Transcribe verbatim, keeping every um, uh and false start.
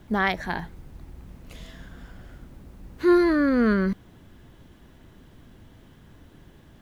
ได้ค่ะฮึม